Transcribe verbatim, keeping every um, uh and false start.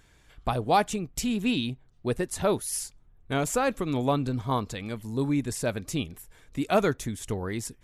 by watching T V with its hosts. Now, aside from the London haunting of Louis the seventeenth, the other two stories